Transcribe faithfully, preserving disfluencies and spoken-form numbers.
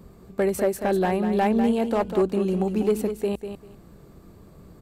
बड़े साइज का lime lime नहीं है तो आप दो तीन लीमू भी ले सकते हैं।